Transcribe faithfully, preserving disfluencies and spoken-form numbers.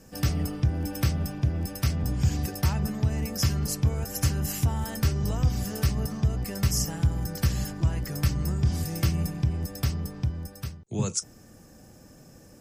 What's